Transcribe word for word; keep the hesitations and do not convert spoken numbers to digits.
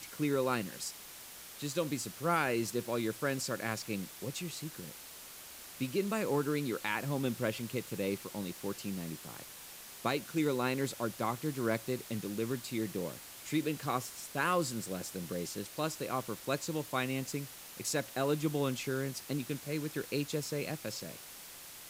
clear aligners. Just don't be surprised if all your friends start asking, what's your secret? Begin by ordering your at-home impression kit today for only fourteen ninety-five. Byte clear aligners are doctor-directed and delivered to your door. Treatment costs thousands less than braces, plus they offer flexible financing, accept eligible insurance, and you can pay with your H S A F S A.